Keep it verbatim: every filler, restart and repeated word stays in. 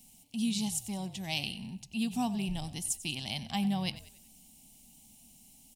you just feel drained. You probably know this feeling. I know it